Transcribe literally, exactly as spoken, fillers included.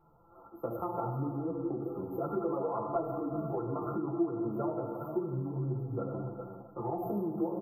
Ça sera par mesure autre chose. C'est un peu comme avoir un pass pour les marchés locaux et les gens, c'est une mobilisation. Renseigne-toi.